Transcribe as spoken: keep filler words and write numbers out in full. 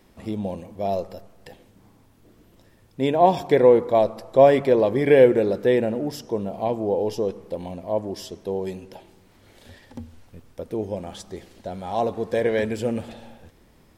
himon vältätte. Niin ahkeroikaat kaikella vireydellä teidän uskonne avua osoittamaan avussa tointa. Nytpä tuhon asti tämä alkutervehdys on